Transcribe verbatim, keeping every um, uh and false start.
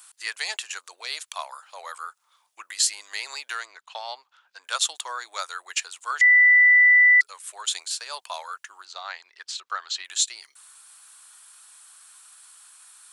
The advantage of the wave power, however, would be seen mainly during the calm and desultory weather, which has versions of forcing sail power to resign its supremacy to steam.